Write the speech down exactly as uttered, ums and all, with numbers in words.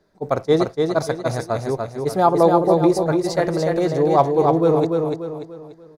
को परचेज कर सकते हैं साथियों। इसमें आप लोगों को बीस पच्चीस सेट मिलेंगे जो आपको